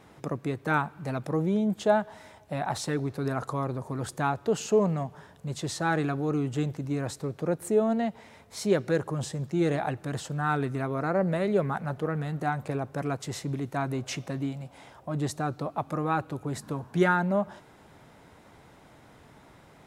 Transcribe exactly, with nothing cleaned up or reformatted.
proprietà della provincia eh, a seguito dell'accordo con lo Stato. Sono necessari lavori urgenti di ristrutturazione sia per consentire al personale di lavorare al meglio, ma naturalmente anche la, per l'accessibilità dei cittadini. Oggi è stato approvato questo piano